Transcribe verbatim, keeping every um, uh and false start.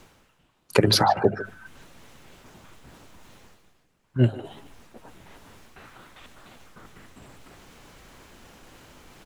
كريم صح كده. مم.